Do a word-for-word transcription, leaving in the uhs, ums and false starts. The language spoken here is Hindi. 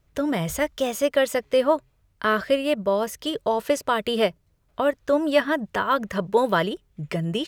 तुम ऐसा कैसे कर सकते हो? आख़िर ये बॉस की ऑफ़िस पार्टी है और तुम यहाँ दाग धब्बों वाली गंदी